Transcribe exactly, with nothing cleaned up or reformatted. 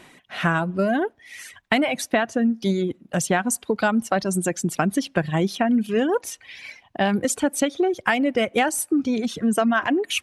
habe eine Expertin, die das Jahresprogramm zwanzig sechsundzwanzig bereichern wird. Ähm, ist tatsächlich eine der ersten, die ich im Sommer angesprochen